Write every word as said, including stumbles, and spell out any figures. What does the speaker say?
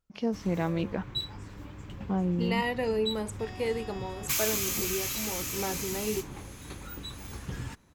¿Qué hacer, amiga? Ahí. Claro, y más porque, digamos, para mí sería como más una ilusión